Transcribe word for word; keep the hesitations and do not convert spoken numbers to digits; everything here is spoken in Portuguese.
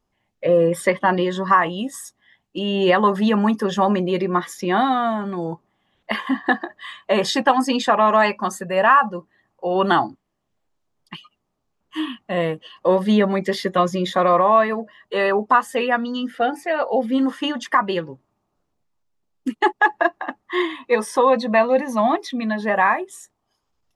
é, sertanejo raiz, e ela ouvia muito João Mineiro e Marciano. É, Chitãozinho e Chororó é considerado ou não? É, ouvia muito Chitãozinho e Chororó. Eu, eu passei a minha infância ouvindo Fio de Cabelo. Eu sou de Belo Horizonte, Minas Gerais,